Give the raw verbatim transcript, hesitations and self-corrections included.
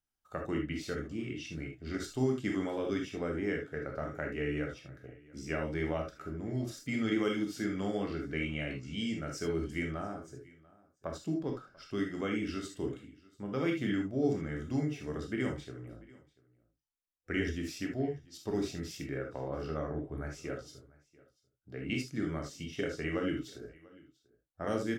«Какой бессердечный, жестокий вы молодой человек, этот Аркадий Аверченко. Взял да и воткнул в спину революции ножик, да и не один, а целых двенадцать. Поступок, что и говорить, жестокий. Но давайте любовно и вдумчиво разберемся в нем. Прежде всего, спросим себя, положа руку на сердце. Да есть ли у нас сейчас революция? Разве